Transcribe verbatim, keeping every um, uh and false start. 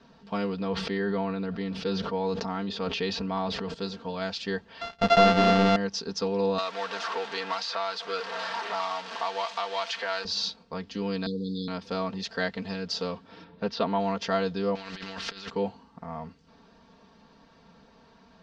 playing with no fear, going in there being physical all the time. You saw Chase and Miles real physical last year. It's it's a little uh, more difficult being my size, but um, I, wa I watch guys like Julian Edelman in the N F L, and he's cracking heads, so that's something I want to try to do. I want to be more physical. Um,